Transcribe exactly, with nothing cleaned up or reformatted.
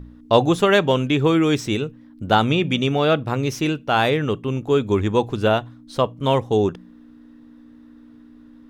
অগোচৰে বন্দী হৈ ৰৈছিল দামী বিনিময়ত ভাঙিছিল তাইৰ নতুনকৈ গঢ়িব খোজা স্বপ্নৰ সৌধ